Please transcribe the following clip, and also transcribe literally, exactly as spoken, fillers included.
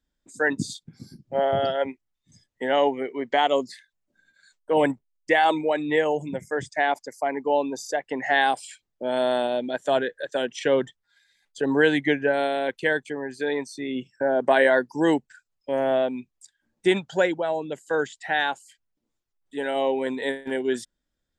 difference. Um, you know, we, we battled going down one nil in the first half to find a goal in the second half. Um, I thought it, I thought it showed some really good uh, character and resiliency uh, by our group. Um, didn't play well in the first half, you know, and, and it was